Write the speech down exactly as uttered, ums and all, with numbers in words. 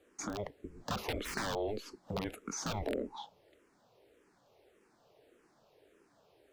different sounds with symbols.